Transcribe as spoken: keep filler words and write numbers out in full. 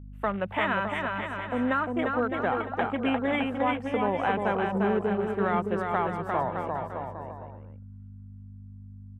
from the past and not get worked up. I could be very flexible as I was moving throughout this problem solving.